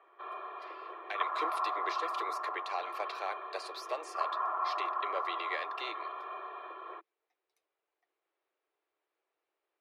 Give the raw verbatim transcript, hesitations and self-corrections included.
Einem künftigen Beschäftigungskapital im Vertrag, das Substanz hat, steht immer weniger entgegen.